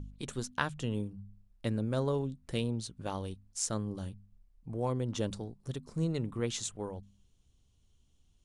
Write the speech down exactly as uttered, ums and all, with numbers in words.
It was afternoon, and the mellow Thames Valley sunlight, warm and gentle, lit a clean and gracious world.